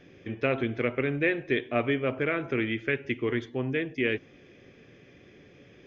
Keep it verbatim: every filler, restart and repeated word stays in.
diventato intraprendente, aveva peraltro i difetti corrispondenti ai